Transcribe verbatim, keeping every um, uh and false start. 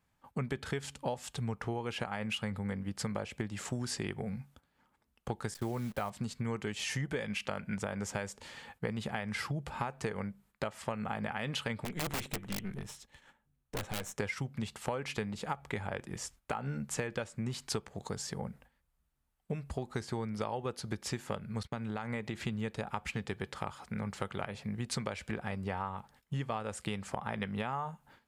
und betrifft oft motorische Einschränkungen, wie zum Beispiel die Fußhebung. Progression darf nicht nur durch Schübe entstanden sein. Das heißt, wenn ich einen Schub hatte und davon eine Einschränkung übrig geblieben ist, das heißt, der Schub nicht vollständig abgeheilt ist, dann zählt das nicht zur Progression. Um Progression sauber zu beziffern, muss man lange definierte Abschnitte betrachten und vergleichen, wie zum Beispiel ein Jahr. Wie war das Gen vor einem Jahr?